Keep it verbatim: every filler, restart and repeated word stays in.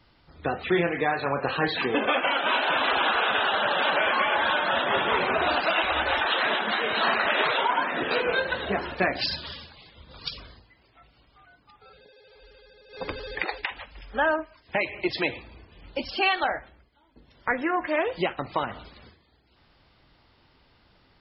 About three hundred guys I went to high school with. Yeah, thanks. Hello? Hey, it's me. It's Chandler. Are you okay? Yeah, I'm fine.